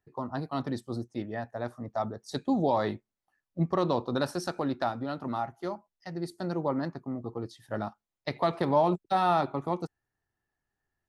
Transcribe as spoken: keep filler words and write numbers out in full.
con, anche con altri dispositivi, eh, telefoni, tablet, se tu vuoi un prodotto della stessa qualità di un altro marchio, eh, devi spendere ugualmente comunque quelle cifre là. E qualche volta, qualche volta